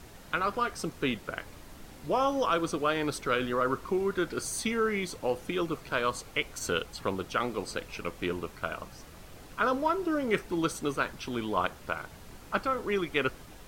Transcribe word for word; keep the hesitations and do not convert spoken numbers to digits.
and I'd like some feedback. While I was away in Australia, I recorded a series of Field of Chaos excerpts from the jungle section of Field of Chaos, and I'm wondering if the listeners actually liked that. I don't really get a